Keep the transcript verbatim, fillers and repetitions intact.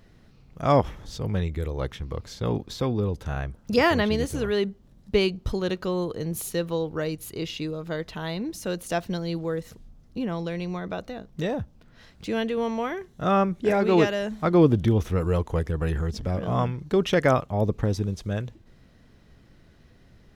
Oh, so many good election books. So so little time. Yeah, and I mean, this is a really big political and civil rights issue of our time, so it's definitely worth, you know, learning more about that. Yeah. Do you want to do one more? Um, yeah, I'll go, with, I'll go with the dual threat real quick everybody hears about. Really? Um, go check out All the President's Men.